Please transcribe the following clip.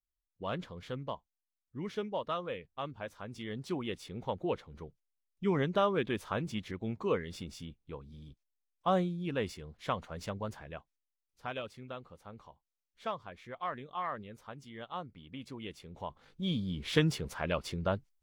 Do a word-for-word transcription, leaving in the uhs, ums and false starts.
完成申报。如申报单位安排残疾人就业情况过程中，用人单位对残疾职工个人信息有异议，按异议类型上传相关材料。材料清单可参考上海市二零二二年残疾人按比例就业情况异议申请材料清单。